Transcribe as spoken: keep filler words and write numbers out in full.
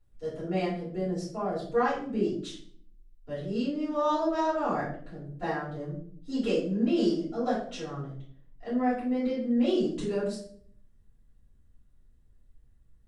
that the man had been as far as Brighton Beach. But he knew all about art, confound him. He gave me a lecture on it, and recommended me to go to